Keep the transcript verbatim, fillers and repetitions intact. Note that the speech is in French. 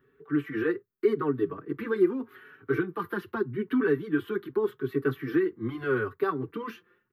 Donc, le sujet est dans le débat. Et puis, voyez-vous, je ne partage pas du tout l'avis de ceux qui pensent que c'est un sujet mineur, car on touche